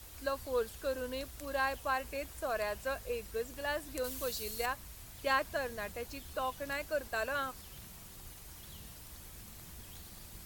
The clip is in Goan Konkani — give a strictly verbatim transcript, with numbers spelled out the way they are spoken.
इतलो फोर्स करूनय पुराय पार्टेंत सोऱ्याचो एकच ग्लास घेवन बशिल्ल्या त्या तरणाट्याची तोखणाय करतालों हांव.